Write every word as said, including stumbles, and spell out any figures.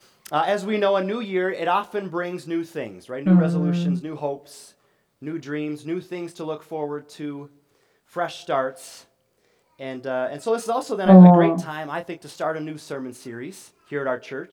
Uh, as we know, a new year, it often brings new things, right? New resolutions, new hopes, new dreams, new things to look forward to, fresh starts. And uh, and so this is also then a, a great time, I think, to start a new sermon series here at our church.